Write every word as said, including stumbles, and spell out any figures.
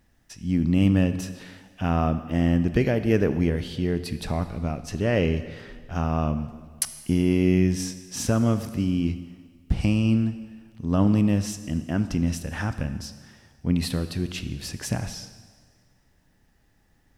you name it. Um, and the big idea that we are here to talk about today um, is some of the pain, loneliness, and emptiness that happens when you start to achieve success.